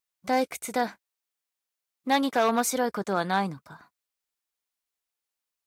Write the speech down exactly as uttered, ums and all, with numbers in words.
退屈だ。何か面白いことはないのか？